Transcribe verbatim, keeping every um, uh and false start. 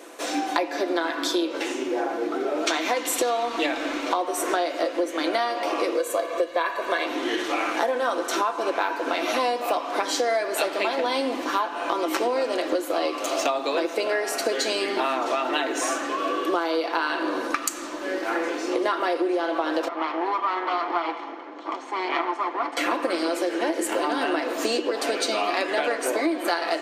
I could not keep my head still. Yeah. All this, my it was my neck. It was like the back of my, I don't know, the top of the back of my head felt pressure. I was like, okay. Am I laying hot on the floor? Then it was like so my fingers twitching. Oh, wow, nice. My, um, not my Uddiyana Bandha, but my Mula Bandha, like, I was saying, I was like, what's happening? I was like, what is going on? My feet were twitching. I've never experienced that.